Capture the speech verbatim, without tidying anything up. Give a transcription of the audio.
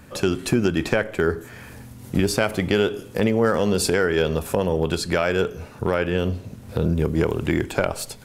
to, to the detector. You just have to get it anywhere on this area and the funnel will just guide it right in and you'll be able to do your test.